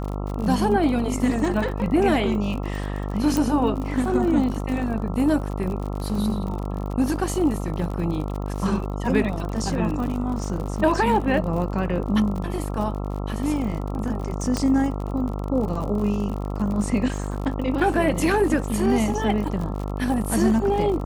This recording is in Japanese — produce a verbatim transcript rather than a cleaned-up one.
出さないようにしてるんじゃなくて出ないにそうそうそう出さないようにしてるんじゃなくて出なくてそうそうそう難しいんですよ逆に普通喋る人私わかりますわかりますがわかる、うん、あ何ですかねえだって通じない方が多い可能性がありますよねなんかね違うんですよ通じない、ね、喋ってもなんかね通じない